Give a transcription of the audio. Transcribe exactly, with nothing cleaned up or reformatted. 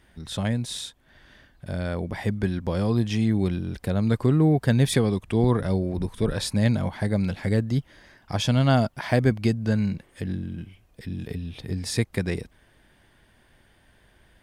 الساينس أه وبحب البيولوجي والكلام ده كله، وكان نفسي ابقى دكتور او دكتور اسنان او حاجه من الحاجات دي، عشان انا حابب جدا ال ال ال السكه ديت.